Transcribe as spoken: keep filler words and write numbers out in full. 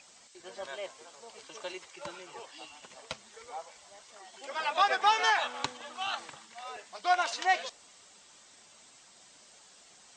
Τους καλύπτει και τον ήλιο. Πάμε, πάμε! Αντώνα, συνέχισε!